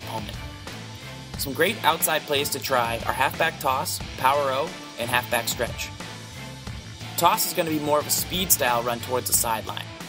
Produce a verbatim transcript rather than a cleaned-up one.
moment. Some great outside plays to try are halfback toss, power O, and halfback stretch. Toss is going to be more of a speed style run towards the sideline.